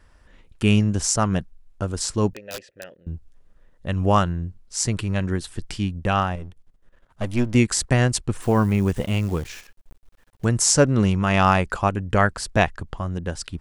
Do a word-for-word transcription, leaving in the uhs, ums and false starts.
gained the summit of a sloping ice mountain, and one, sinking under his fatigue, died, I viewed the expanse before me with anguish, when suddenly my eye caught a dark speck upon the dusky